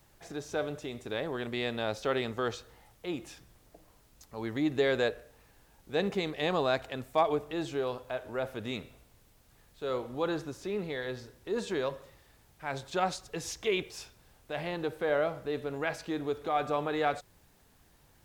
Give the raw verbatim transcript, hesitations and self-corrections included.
Exodus seventeen today. We're going to be in uh, starting in verse eight. We read there that then came Amalek and fought with Israel at Rephidim. So what is the scene here is Israel has just escaped the hand of Pharaoh. They've been rescued with God's almighty out.